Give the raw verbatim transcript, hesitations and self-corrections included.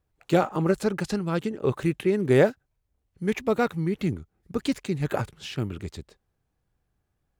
کیا امرتسر گژھن واجیٚنۍ ٲخری ٹرین گٔیاہ؟ مےٚ چھ پگاہ اکھ میٹنگ، بہٕ کتھ کٔنۍ ہؠکہٕ اتھ منٛز شٲمل گژھتھ؟